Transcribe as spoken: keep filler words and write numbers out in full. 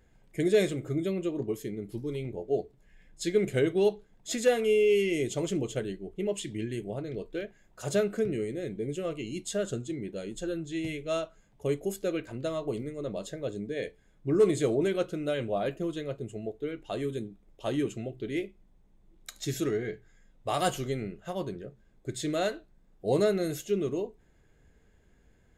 굉장히 좀 긍정적으로 볼 수 있는 부분인 거고, 지금 결국 시장이 정신 못 차리고 힘없이 밀리고 하는 것들 가장 큰 요인은 냉정하게 이 차 전지입니다. 이 차 전지가 거의 코스닥을 담당하고 있는 거나 마찬가지인데, 물론 이제 오늘 같은 날 뭐 알테오젠 같은 종목들, 바이오젠, 바이오 종목들이 지수를 막아주긴 하거든요. 그치만 원하는 수준으로